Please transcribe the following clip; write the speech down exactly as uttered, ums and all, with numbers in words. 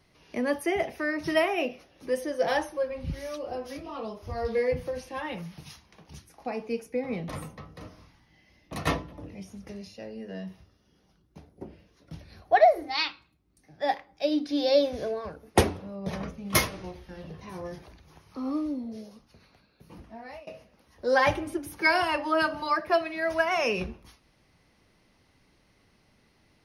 And that's it for today. This is us living through a remodel for our very first time. It's quite the experience. Grayson's gonna show you the... What is that? The A G A alarm. Oh, everything is available for the power. Oh. All right. Like and subscribe. We'll have more coming your way.